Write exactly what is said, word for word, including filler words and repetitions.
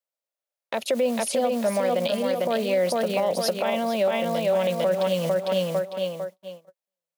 After being After sealed being for more than eighty-four years, the vault was finally opened in twenty fourteen.